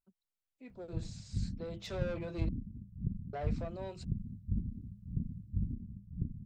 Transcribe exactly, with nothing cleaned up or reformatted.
Y pues, de hecho, yo diría el iPhone once